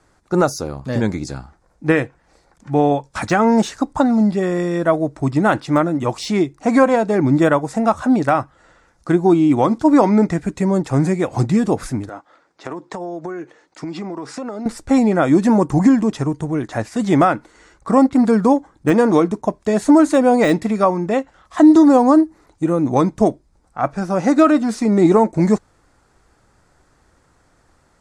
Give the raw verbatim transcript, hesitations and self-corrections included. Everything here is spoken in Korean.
끝났어요. 네. 김현기 기자. 네. 뭐 가장 시급한 문제라고 보지는 않지만은 역시 해결해야 될 문제라고 생각합니다. 그리고 이 원톱이 없는 대표팀은 전 세계 어디에도 없습니다. 제로톱을 중심으로 쓰는 스페인이나 요즘 뭐 독일도 제로톱을 잘 쓰지만 그런 팀들도 내년 월드컵 때 이십삼 명의 엔트리 가운데 한두 명은 이런 원톱 앞에서 해결해 줄 수 있는 이런 공격